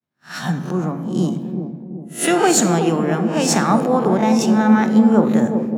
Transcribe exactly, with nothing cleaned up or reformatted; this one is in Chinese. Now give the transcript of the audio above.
很不容易。所以为什么有人会想要剥夺单亲妈妈应有的